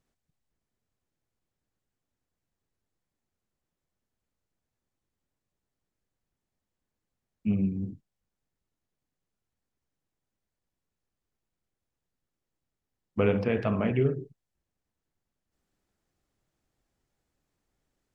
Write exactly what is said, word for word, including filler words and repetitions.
Ừ. Bà định thuê tầm mấy đứa?